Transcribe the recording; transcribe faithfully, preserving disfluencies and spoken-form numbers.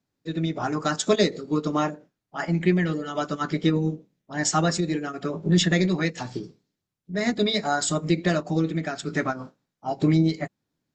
যে তুমি ভালো কাজ করলে তবুও তোমার ইনক্রিমেন্ট হলো না, বা তোমাকে কেউ মানে সাবাসিও দিল না হয়তো, কিন্তু সেটা কিন্তু হয়ে থাকে। তবে হ্যাঁ, তুমি আহ, সব দিকটা লক্ষ্য করে তুমি কাজ করতে পারো। আর তুমি